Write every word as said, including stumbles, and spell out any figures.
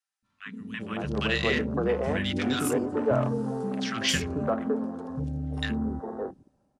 Microwave, I just put it in. Put it in. Ready to go. Ready to go. Construction. Construction. Yeah.